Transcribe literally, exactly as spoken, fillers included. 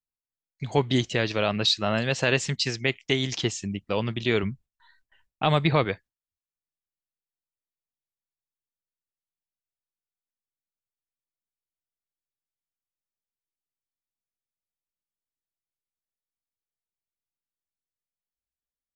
Hobiye ihtiyacı var anlaşılan. Hani mesela resim çizmek değil kesinlikle onu biliyorum. Ama bir hobi.